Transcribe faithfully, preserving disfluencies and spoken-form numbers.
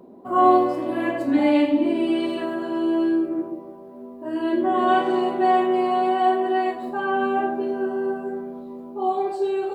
Altijd mijn leven, genade ben je rechtvaardig, onze